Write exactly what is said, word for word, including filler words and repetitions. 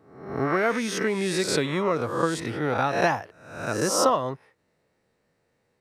wherever you stream music, so you are the first to hear about that. Uh, this song